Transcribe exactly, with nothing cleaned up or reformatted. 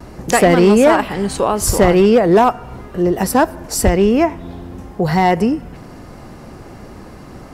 دائما نصائح انه سؤال سؤال سريع. لا للاسف سريع وهادي